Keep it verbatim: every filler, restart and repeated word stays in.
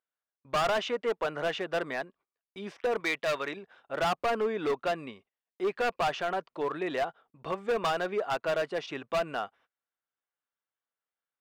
बाराशे ते पंधराशे दरम्यान ईस्टर बेटावरील रापानुई लोकांनी एका पाषाणात कोरलेल्या भव्य मानवी आकाराच्या शिल्पांना